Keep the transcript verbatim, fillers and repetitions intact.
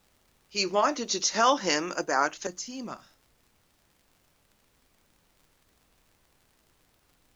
He wanted to tell him about Fatima.